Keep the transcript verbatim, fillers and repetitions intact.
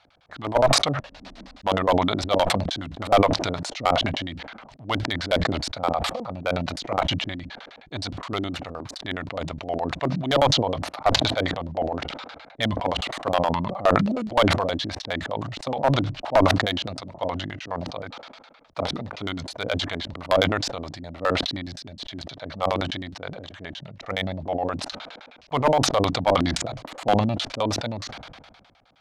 the master, my role is often to develop the strategy with the executive staff, and then the strategy is approved or steered by the board. But we also have to take on board input from our wide variety of stakeholders. So on the qualifications and quality assurance side, that includes the education providers, so the universities, the institutes of technology, the education and training boards, but also the bodies that fund those things.